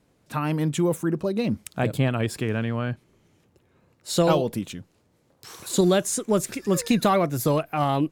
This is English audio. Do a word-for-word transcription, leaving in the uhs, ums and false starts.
time into a free-to-play game. I yep. can't ice skate anyway. So I will teach you. So let's let's let's keep talking about this though. Um,